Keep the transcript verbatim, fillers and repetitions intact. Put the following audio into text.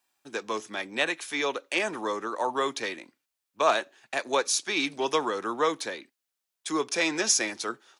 that both magnetic field and rotor are rotating. But at what speed will the rotor rotate? To obtain this answer,